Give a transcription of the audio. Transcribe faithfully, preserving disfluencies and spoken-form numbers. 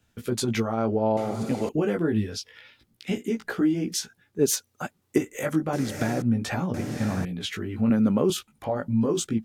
if it's a drywall, you know, whatever it is, it, it creates this, it, everybody's bad mentality in our industry, when in the most part, most people